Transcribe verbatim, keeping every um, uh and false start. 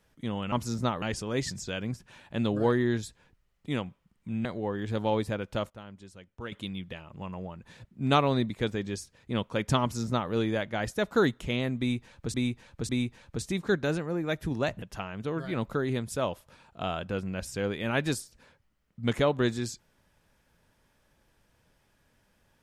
you know, and Thompson's not isolation settings, and the right. Warriors, you know, net Warriors have always had a tough time just like breaking you down one on one. Not only because they just, you know, Klay Thompson's not really that guy. Steph Curry can be, but be, but be, but Steve Kerr doesn't really like to let at times, or right. you know, Curry himself uh, doesn't necessarily. And I just Mikal Bridges.